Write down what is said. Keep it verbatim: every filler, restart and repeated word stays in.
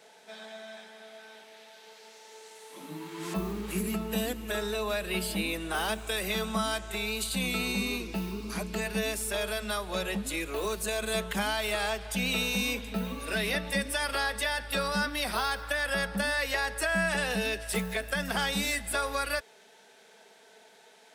फिरत तलवारीशी नात हे मातीशी, भागर सरणावरची रोज रखायाची, रयतेचा राजा त्यो आम्ही हातरत याच, चिकत नाही जवर